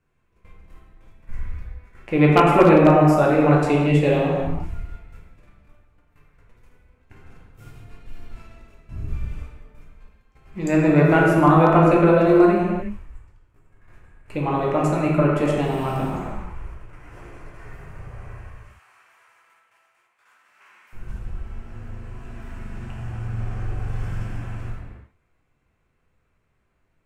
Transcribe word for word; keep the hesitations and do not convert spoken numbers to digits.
Okay వెపన్స్లోకి వెళ్దాం ఒకసారి, మనకు చేంజ్ చేసాము. ఇదైతే వెపన్స్, మన వెపన్స్ ఎక్కడ పోయినాయి మరి? ఓకే మన వెపన్స్ అన్నీ ఇక్కడ వచ్చేసినాయి అన్నమాట.